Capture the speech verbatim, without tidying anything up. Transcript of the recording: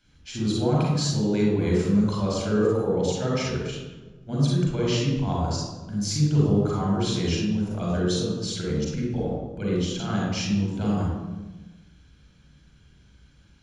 She was walking slowly away from the cluster of coral structures. Once or twice she paused and seemed to hold conversation with others of the strange people, but each time she moved on.